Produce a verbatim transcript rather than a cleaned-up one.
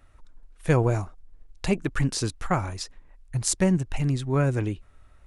Farewell. Take the prince's prize, and spend the pennies worthily.